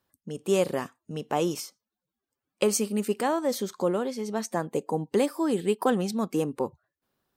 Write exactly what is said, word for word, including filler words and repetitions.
mi tierra, mi país. El significado de sus colores es bastante complejo y rico al mismo tiempo.